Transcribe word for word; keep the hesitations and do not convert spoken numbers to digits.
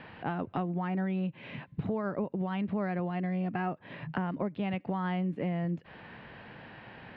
uh, a winery pour, wine pour at a winery about um, organic wines and